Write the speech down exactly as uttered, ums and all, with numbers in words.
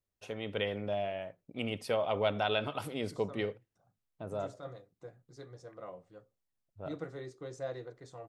mi prende, inizio a guardarla e non la finisco più. Giustamente, Esatto. giustamente, se- mi sembra ovvio. Io Esatto. preferisco le serie perché sono